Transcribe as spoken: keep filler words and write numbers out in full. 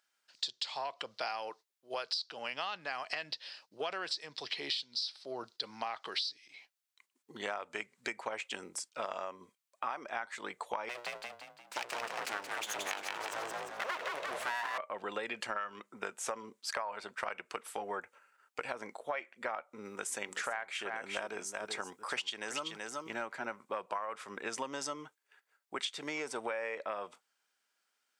to talk about what's going on now and what are its implications for democracy? Yeah, big, big questions. Um, I'm actually quite a related term that some scholars have tried to put forward, but hasn't quite gotten the same traction, traction and that is and that the term is the Christianism, Christianism, you know, kind of uh, borrowed from Islamism, which to me is a way of